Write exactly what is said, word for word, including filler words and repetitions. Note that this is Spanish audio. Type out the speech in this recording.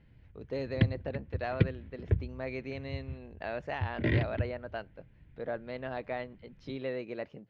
Ustedes deben estar enterados del, del estigma que tienen, o sea, antes, ahora ya no tanto, pero al menos acá en, en Chile, de que el argentino